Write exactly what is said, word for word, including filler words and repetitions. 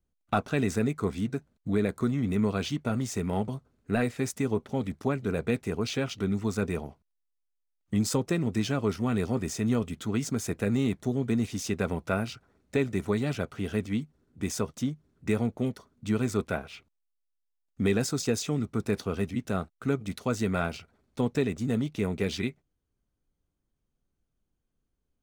Après les années Covid, où elle a connu une hémorragie parmi ses membres, l'A F S T reprend du poil de la bête et recherche de nouveaux adhérents. Une centaine ont déjà rejoint les rangs des seniors du tourisme cette année et pourront bénéficier d'avantages, tels des voyages à prix réduit, des sorties, des rencontres, du réseautage. Mais l'association ne peut être réduite à un « club du troisième âge », tant elle est dynamique et engagée,